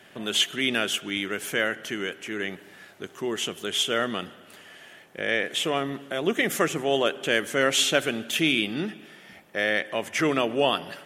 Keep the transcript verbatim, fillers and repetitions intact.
on the screen as we refer to it during the course of this sermon. Uh, so I'm uh, looking first of all at uh, verse seventeen uh, of Jonah one.